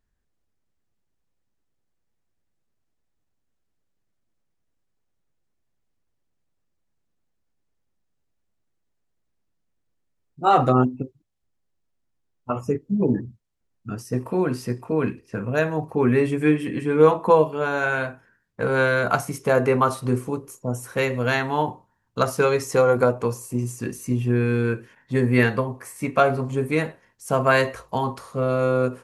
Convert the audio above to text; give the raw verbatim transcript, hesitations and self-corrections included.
Ah ben, ah, c'est cool. Ah, c'est cool, c'est cool, c'est vraiment cool. Et je veux, je veux encore euh, euh, assister à des matchs de foot. Ça serait vraiment la cerise sur le gâteau si, si je, je viens. Donc, si par exemple je viens, ça va être entre euh,